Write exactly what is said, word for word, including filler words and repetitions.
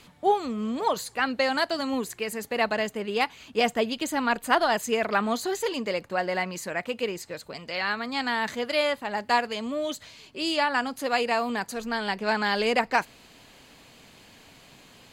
Un mus, campeonato de mus que se espera para este día, y hasta allí que se ha marchado Asier Lamoso, es el intelectual de la emisora. ¿Qué queréis que os cuente? A la mañana ajedrez, a la tarde mus y a la noche va a ir a una chosna en la que van a leer a Kafka.